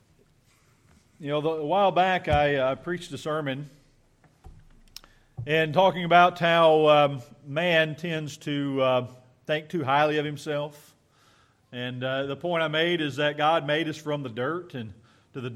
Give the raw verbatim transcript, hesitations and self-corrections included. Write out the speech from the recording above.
You know, the, a while back I uh, preached a sermon and talking about how um, man tends to uh, think too highly of himself. And uh, the point I made is that God made us from the dirt, and to the